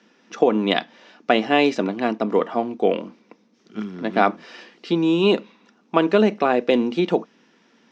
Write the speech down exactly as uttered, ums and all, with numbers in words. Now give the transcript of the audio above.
ชนเนี่ยไปให้สำนักงานตำรวจฮ่องกงนะครับทีนี้มันก็เลยกลายเป็นที่ถก